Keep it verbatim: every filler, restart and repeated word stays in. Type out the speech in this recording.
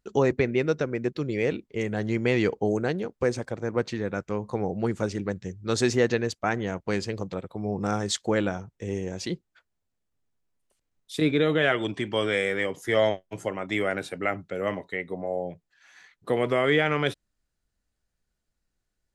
o dependiendo también de tu nivel, en año y medio o un año, puedes sacarte el bachillerato como muy fácilmente. No sé si allá en España puedes encontrar como una escuela eh, así. Sí, creo que hay algún tipo de, de opción formativa en ese plan, pero vamos, que como, como todavía no me